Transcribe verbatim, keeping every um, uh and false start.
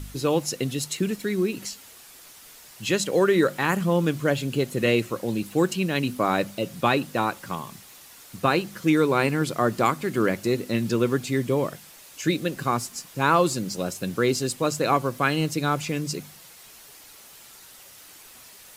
results in just two to three weeks. Just order your at-home impression kit today for only fourteen ninety-five at Byte dot com. Byte clear liners are doctor-directed and delivered to your door. Treatment costs thousands less than braces, plus they offer financing options.